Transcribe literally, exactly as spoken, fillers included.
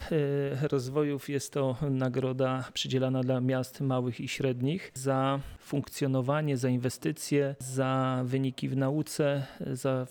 rozwojów jest to nagroda przydzielana dla miast małych i średnich za funkcjonowanie, za inwestycje, za wyniki w nauce, za